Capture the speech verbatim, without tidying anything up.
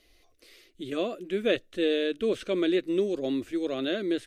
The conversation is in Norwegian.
Ja, du vet, da skal vi litt nord om fjordene. Vi